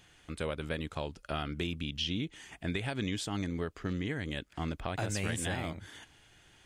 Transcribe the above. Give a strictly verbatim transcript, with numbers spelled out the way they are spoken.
at a venue called um, Baby G, and they have a new song, and we're premiering it on the podcast Amazing. right now.